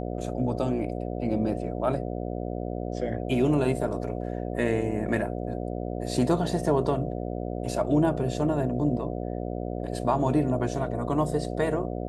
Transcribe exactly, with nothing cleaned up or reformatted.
o sea, un botón en el medio, ¿vale? Sí. Y uno le dice al otro, eh, mira, si tocas este botón, esa una persona del mundo va a morir, una persona que no conoces, pero